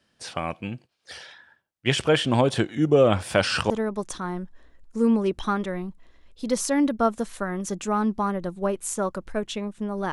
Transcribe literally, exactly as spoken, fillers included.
Fahrten. Wir sprechen heute über Verschrotten. Considerable time, gloomily pondering, he discerned above the ferns a drawn bonnet of white silk approaching from the left.